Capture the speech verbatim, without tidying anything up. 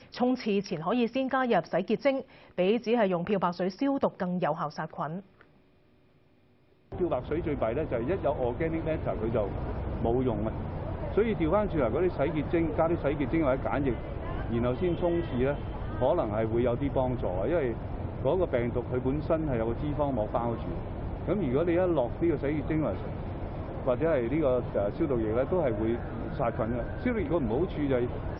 沖廁前可以先加入洗潔精，比只係用漂白水消毒更有效殺菌。漂白水最弊咧就係一有 organic matter 佢就冇用啊，所以調翻轉嚟嗰啲洗潔精加啲洗潔精或者鹼液，然後先沖廁咧，可能係會有啲幫助啊，因為嗰個病毒佢本身係有個脂肪膜包住，咁如果你一落呢個洗潔精或或者係呢個誒消毒液咧，都係會殺菌嘅。消毒液個唔好處就係